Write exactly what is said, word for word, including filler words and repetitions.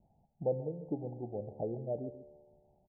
मोननै गुबुन-गुबुन हायुंआरि